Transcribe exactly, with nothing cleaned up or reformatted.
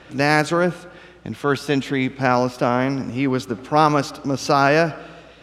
Nazareth in first century Palestine. He was the promised Messiah.